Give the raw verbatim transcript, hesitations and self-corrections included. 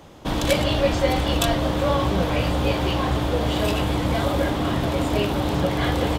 Disney reached